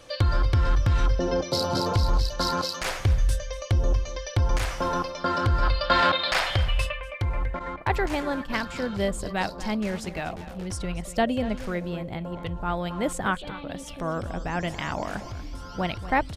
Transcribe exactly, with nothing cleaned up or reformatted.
Roger Hanlon captured this about ten years ago. He was doing a study in the Caribbean and he'd been following this octopus for about an hour. When it crept